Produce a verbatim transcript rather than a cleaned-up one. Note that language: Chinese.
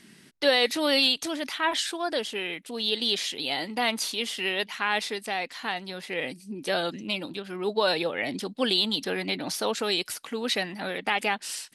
对，注意，就是他说的是注意力使言，但其实他是在看，就是你的那种，就是如果有人就不理你，就是那种 social exclusion，或者大家